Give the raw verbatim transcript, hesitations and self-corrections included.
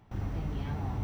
อย่างเงี้ยหรอ